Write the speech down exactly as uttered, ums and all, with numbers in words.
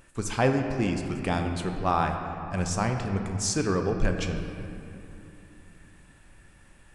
was highly pleased with Gavin's reply and assigned him a considerable pension.